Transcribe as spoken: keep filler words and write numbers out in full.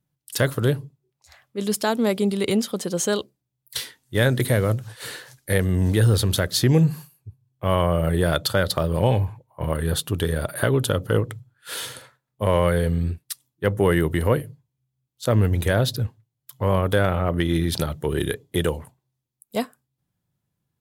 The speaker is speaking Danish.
Tak for det. Vil du starte med at give en lille intro til dig selv? Ja, det kan jeg godt. Jeg hedder som sagt Simon, og jeg er treogtredive år, og jeg studerer ergoterapeut. Og øhm, jeg bor i Åbyhøj sammen med min kæreste, og der har vi snart boet et, et år. Ja.